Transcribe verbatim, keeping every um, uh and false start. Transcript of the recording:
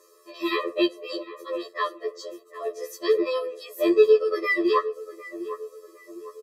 अमिताभ बच्चन और जिस फिल्म ने उनकी जिंदगी को बदल दिया